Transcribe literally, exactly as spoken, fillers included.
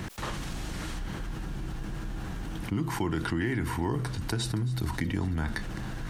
Look for the creative work The Testament of Gideon Mack.